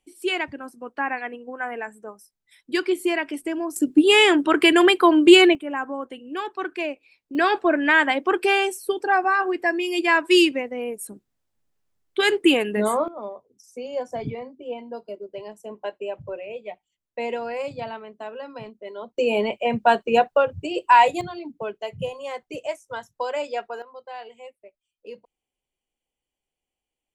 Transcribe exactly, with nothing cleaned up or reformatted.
quisiera que nos votaran a ninguna de las dos. Yo quisiera que estemos bien, porque no me conviene que la voten, no porque, no por nada, es porque es su trabajo y también ella vive de eso. ¿Tú entiendes? No, sí, o sea, yo entiendo que tú tengas empatía por ella, pero ella lamentablemente no tiene empatía por ti. A ella no le importa que ni a ti, es más, por ella pueden votar al jefe y